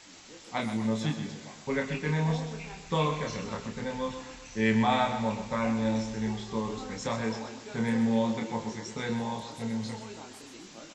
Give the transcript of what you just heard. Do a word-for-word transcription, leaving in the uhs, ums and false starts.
Algunos sitios, porque aquí tenemos todo lo que hacer, aquí tenemos eh, mar, montañas, tenemos todos los paisajes, tenemos deportes extremos, tenemos